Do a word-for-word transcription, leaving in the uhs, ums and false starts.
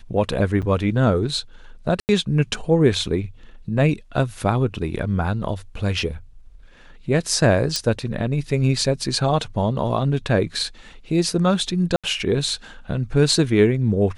what everybody knows, that he is notoriously, nay avowedly, a man of pleasure, yet says that in anything he sets his heart upon or undertakes, he is the most industrious and persevering mortal